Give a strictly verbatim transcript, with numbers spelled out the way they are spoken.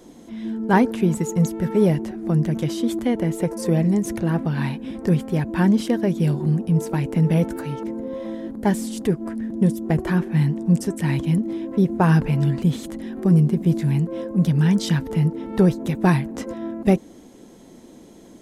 Light Trees ist inspiriert von der Geschichte der sexuellen Sklaverei durch die japanische Regierung im Zweiten Weltkrieg. Das Stück nutzt Metaphern, um zu zeigen, wie Farben und Licht von Individuen und Gemeinschaften durch Gewalt weg